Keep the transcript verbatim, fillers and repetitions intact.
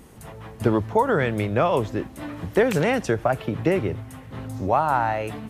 The reporter in me knows that there's an answer if I keep digging. Why